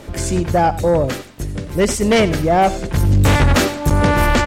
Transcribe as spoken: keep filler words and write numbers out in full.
c dot org. Listen in, yeah.